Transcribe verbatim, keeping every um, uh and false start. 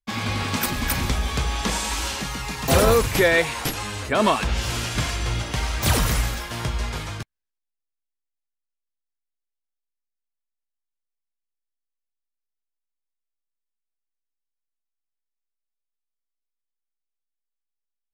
Okay, come on.